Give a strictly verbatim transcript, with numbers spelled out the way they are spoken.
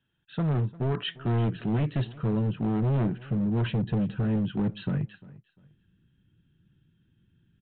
Some of Borch Greig's latest columns were removed from the Washington Times website.